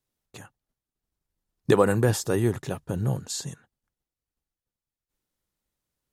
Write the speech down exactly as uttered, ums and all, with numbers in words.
Det var den bästa julklappen någonsin.